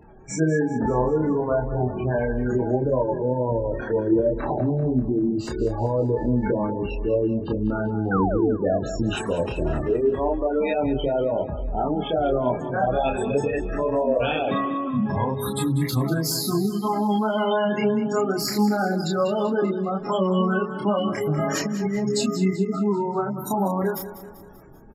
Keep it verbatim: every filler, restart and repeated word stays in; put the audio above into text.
ادعای رو مطرح کردی به قول آقا باید خون دویسته حال اون دانشگاهی که من موضوع درسیش باشم. ایران برای همون شهرام همون شهرام تولد اتفاقات آخ تو تابستون آمد این تابستون انجام این مطالب پاکم یه چیزی دیگه من خماره